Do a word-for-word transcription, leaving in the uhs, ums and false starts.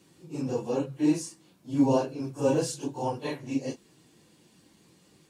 In the workplace, you are encouraged to contact the